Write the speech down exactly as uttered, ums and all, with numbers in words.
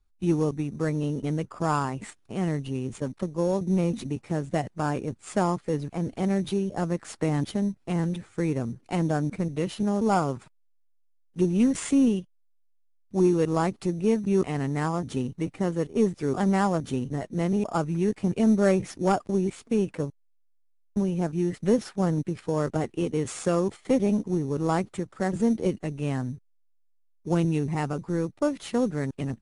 You will be bringing in the Christ energies of the Golden Age, because that by itself is an energy of expansion and freedom and unconditional love. Do you see? We would like to give you an analogy, because it is through analogy that many of you can embrace what we speak of. We have used this one before, but it is so fitting we would like to present it again. When you have a group of children in a